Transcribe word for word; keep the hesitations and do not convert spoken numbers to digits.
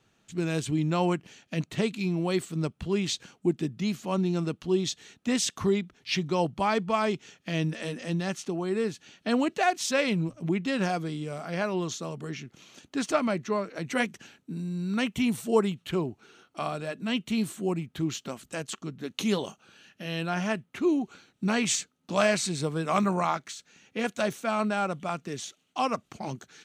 as we know it and taking away from the police with the defunding of the police. This creep should go bye-bye, and, and, and that's the way it is. And with that saying, we did have a, uh, I had a little celebration. This time I, draw, I drank nineteen forty-two, uh, that nineteen forty-two stuff. That's good, tequila. And I had two nice glasses of it on the rocks after I found out about this other punk